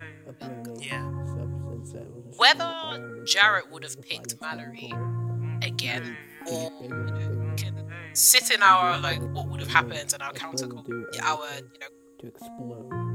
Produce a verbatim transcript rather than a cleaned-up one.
Yeah. Whether Jarrett would have picked Mallory again, or can sit in our like what would have happened and our counter, our you know. To explode.